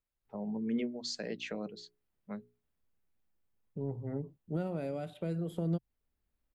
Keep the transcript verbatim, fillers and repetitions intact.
Então, no mínimo sete horas, né? Uhum. Não, é, eu acho que faz um sono.